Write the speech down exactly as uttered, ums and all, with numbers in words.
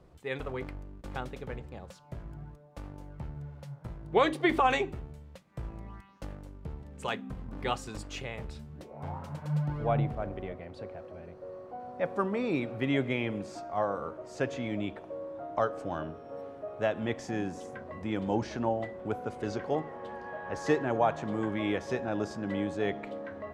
It's the end of the week. Can't think of anything else. Won't it be funny? It's like Gus's chant. Why do you find video games so captivating? Yeah, for me, video games are such a unique art form that mixes the emotional with the physical. I sit and I watch a movie, I sit and I listen to music,